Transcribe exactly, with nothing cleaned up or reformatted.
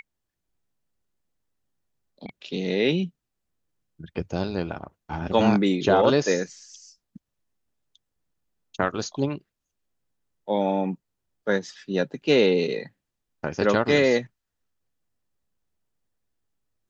Ok. A ver qué tal de la Con barba. Charles, bigotes. Charles Plin. O, pues fíjate que Parece creo Charles. que